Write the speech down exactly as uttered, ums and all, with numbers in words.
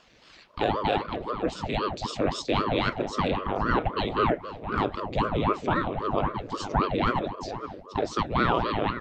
And then I force him to sort of stay alive and say, wow, you know, how can you find one and destroy the evidence? So I said, wow,